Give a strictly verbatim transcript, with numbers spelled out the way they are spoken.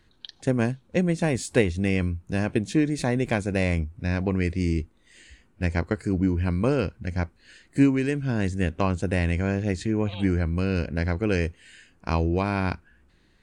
ใช่ไหมเอ๊ะไม่ใช่ stage name นะฮะเป็นชื่อที่ใช้ในการแสดงนะฮะบนเวทีนะครับก็คือวิลแฮมเมอร์นะครับคือวิลเลียมไฮส์เนี่ยตอนแสดงเนี่ยเขาจะใช้ชื่อว่าวิลแฮมเมอร์นะครับก็เลยเอาว่า